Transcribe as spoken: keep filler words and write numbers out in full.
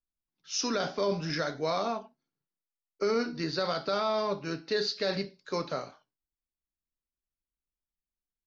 sous la forme du jaguar, un des avatars de Tezcatlipoca.